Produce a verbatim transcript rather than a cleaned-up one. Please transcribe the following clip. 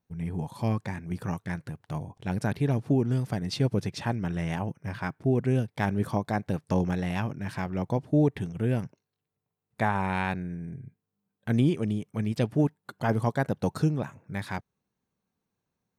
ในหัวข้อการวิเคราะห์การเติบโตหลังจากที่เราพูดเรื่อง financial projection มาแล้วนะครับพูดเรื่องการวิเคราะห์การเติบโตมาแล้วนะครับเราก็พูดถึงเรื่องการอันนี้วันนี้วันนี้จะพูดการวิเคราะห์การเติบโตครึ่งหลังนะครับ